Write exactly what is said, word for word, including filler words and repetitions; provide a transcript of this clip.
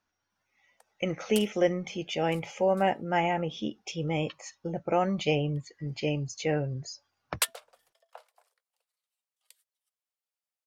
In Cleveland, he joined former Miami Heat teammates LeBron James and James Jones.